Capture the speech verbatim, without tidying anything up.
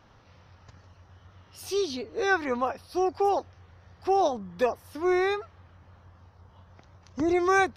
See everyone so cold. Cold the swim. You remember?